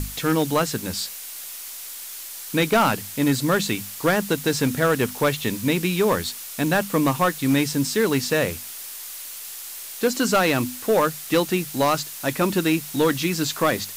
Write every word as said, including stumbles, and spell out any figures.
eternal blessedness. May God, in His mercy, grant that this imperative question may be yours, and that from the heart you may sincerely say, "Just as I am, poor, guilty, lost, I come to Thee, Lord Jesus Christ,